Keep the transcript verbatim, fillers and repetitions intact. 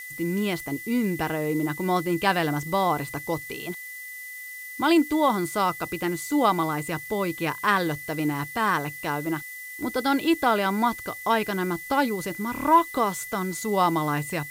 miesten ympäröiminä, kun me oltiin kävelemässä baarista kotiin. Mä olin tuohon saakka pitänyt suomalaisia poikia ällöttävinä ja päällekäyvinä, mutta ton Italian matka aikana mä tajusin, että mä rakastan suomalaisia